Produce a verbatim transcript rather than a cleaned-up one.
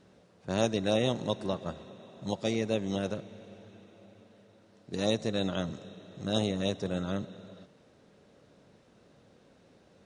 فهذه الآية مطلقة مقيدة بماذا؟ بآية الأنعام. ما هي آية الأنعام؟